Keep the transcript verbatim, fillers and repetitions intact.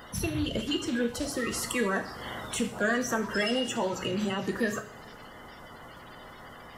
So we need a heated rotisserie skewer to burn some drainage holes in here because